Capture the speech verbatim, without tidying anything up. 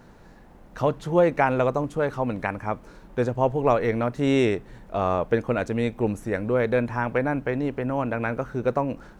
เขาช่วยกันเราก็ต้องช่วยเขาเหมือนกันครับโดยเฉพาะพวกเราเองเนาะที่เป็นคนอาจจะมีกลุ่มเสี่ยงด้วยเดินทางไปนั่นไปนี่ไปโน่นดังนั้นก็คือก็ต้อง